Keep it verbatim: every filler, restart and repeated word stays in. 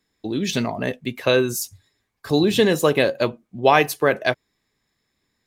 collusion on it, because collusion is like a, a widespread effort